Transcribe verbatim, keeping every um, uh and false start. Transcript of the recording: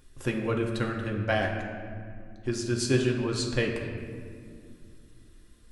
Nothing would have turned him back. His decision was taken.